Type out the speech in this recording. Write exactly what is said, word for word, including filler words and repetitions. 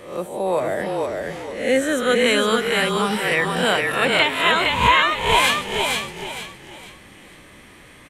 Four. Four. This is what they look like once they're cooked. What the hell?